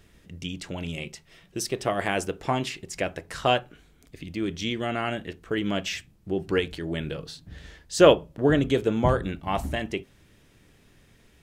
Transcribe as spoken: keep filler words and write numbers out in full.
D twenty-eight. This guitar has the punch, it's got the cut. If you do a G run on it, it pretty much will break your windows. So we're going to give the Martin authentic